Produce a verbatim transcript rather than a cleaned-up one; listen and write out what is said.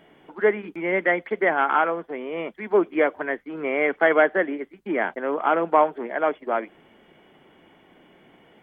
အခုတည်းဒီနေ့တိုင်းဖြစ်တဲ့ဟာအားလုံးဆိုရင် speedboat ကြီးကခုနှစ်စီးနဲ့ fiber set လေးအစီးကြီးဟာကျွန်တော်တို့အားလုံးပေါင်းဆိုရင်အဲ့လောက်ရှိသွားပြီ